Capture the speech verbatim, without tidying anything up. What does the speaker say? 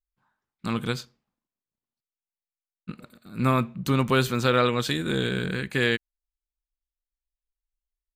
¿No lo crees? No, tú no puedes pensar algo así de que